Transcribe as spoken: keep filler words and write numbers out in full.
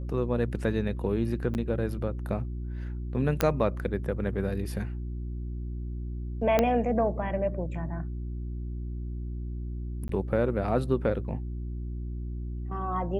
तो तुम्हारे पिताजी ने कोई जिक्र नहीं करा इस बात का। तुमने कब बात करी थी अपने पिताजी से? मैंने उनसे दोपहर में पूछा था। दोपहर में? आज दोपहर को? हाँ, आज ही